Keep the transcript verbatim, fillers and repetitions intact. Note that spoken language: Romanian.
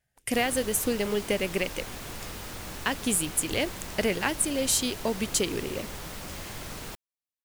creează destul de multe regrete. Achizițiile, relațiile și obiceiurile.